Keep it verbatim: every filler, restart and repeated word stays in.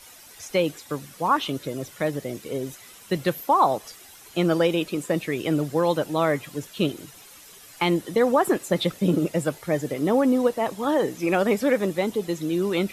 stakes for Washington as president is the default in the late eighteenth century in the world at large was king. And there wasn't such a thing as a president. No one knew what that was. You know, they sort of invented this new